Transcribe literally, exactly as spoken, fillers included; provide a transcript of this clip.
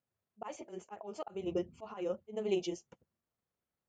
Bicycles are also available for hire in the villages.